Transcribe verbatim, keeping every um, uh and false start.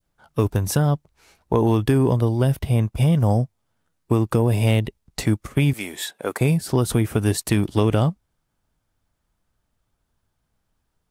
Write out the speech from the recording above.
opens up, what we'll do on the left-hand panel, we'll go ahead to previews. Okay, so let's wait for this to load up.